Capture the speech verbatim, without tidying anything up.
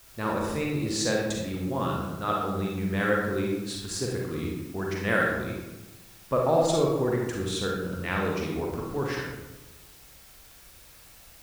Now, a thing is said to be one not only numerically, specifically, or generically, but also according to a certain analogy or proportion.